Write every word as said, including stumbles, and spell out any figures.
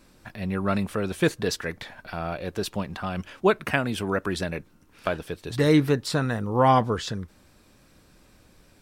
and you're running for the fifth District uh, at this point in time. What counties were represented by the fifth District? Davidson and Robertson.